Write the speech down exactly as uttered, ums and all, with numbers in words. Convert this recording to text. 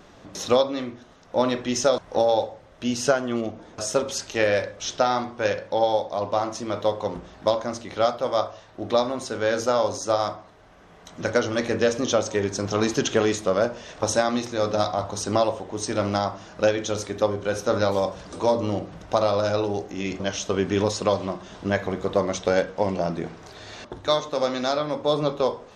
srodnim. On je pisao o pisanju srpske štampe o Albancima tokom Balkanskih ratova. Uglavnom se vezao za, da kažem, neke desničarske ili centralističke listove, pa sam ja mislio da ako se malo fokusiram na levičarske, to bi predstavljalo zgodnu paralelu i nešto bi bilo srodno u nekoliko toga što je on radio. Kao što vam je naravno poznato,